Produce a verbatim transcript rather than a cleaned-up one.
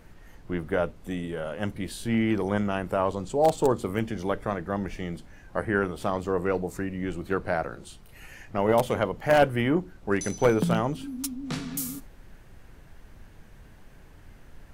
We've got the uh, M P C, the Linn nine thousand, so all sorts of vintage electronic drum machines are here, and the sounds are available for you to use with your patterns. Now we also have a pad view where you can play the sounds.